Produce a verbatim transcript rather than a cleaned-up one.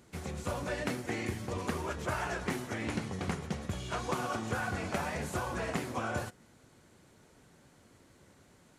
So many people who are trying to be free, and while I'm traveling I hear so many words.